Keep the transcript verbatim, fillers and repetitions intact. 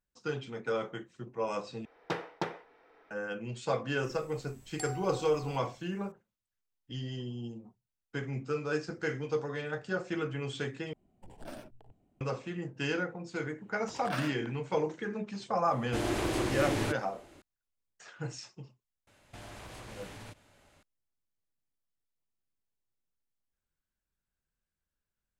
bastante naquela época que fui para lá, assim. É, não sabia, sabe quando você fica duas horas numa fila e perguntando, aí você pergunta para alguém, aqui é a fila de não sei quem, da fila inteira, quando você vê que o cara sabia, ele não falou porque ele não quis falar mesmo, e era a fila errada. Assim,